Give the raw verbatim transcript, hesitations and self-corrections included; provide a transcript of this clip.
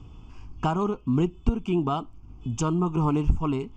কারোর মৃত্যুর কিংবা জন্মগ্রহণের ফলে